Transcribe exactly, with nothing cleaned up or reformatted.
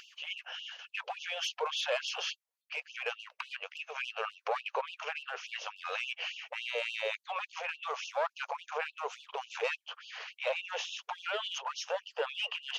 Depois vem os processos. O que é que o vereador pode, o que é que o vereador não pode, como é que o vereador fez uma lei, é, como é que o vereador vota, como é que o vereador viu um veto. E aí nós exploramos bastante também que nós